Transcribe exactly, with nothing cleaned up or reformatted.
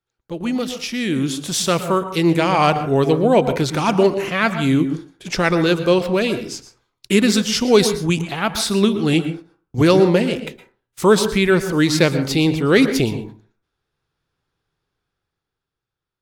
But we must choose to suffer in God or the world, because God won't have you to try to live both ways. It is a choice we absolutely will make. First Peter three seventeen through eighteen.